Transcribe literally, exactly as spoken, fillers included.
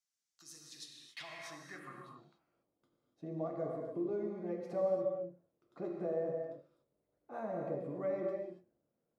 Because they just can't see the difference. So you might go for blue next time, click there, and go for red,